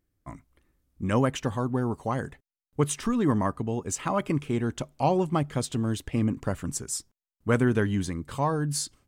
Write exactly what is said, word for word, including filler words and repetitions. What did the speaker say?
No extra hardware required. What's truly remarkable is how I can cater to all of my customers' payment preferences. Whether they're using cards,